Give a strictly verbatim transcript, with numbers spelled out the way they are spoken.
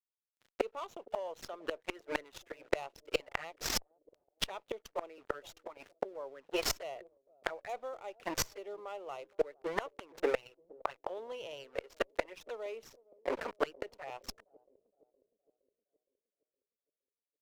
The Apostle Paul summed up his ministry best in Acts chapter twenty, verse twenty-four, when he said, "However I consider my life worth nothing to me, my only aim is to finish the race and complete the task